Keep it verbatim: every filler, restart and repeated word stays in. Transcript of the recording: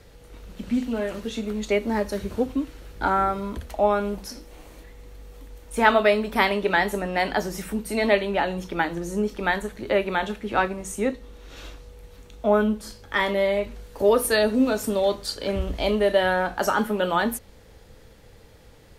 Gebieten oder in unterschiedlichen Städten halt solche Gruppen. Ähm, und sie haben aber irgendwie keinen gemeinsamen Nenner, also sie funktionieren halt irgendwie alle nicht gemeinsam, sie sind nicht gemeinschaftlich, äh, gemeinschaftlich organisiert. Und eine große Hungersnot in Ende der, also Anfang der neunziger